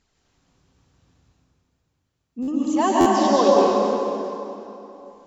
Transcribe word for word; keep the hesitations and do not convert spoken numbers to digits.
Ниндзяго Джой.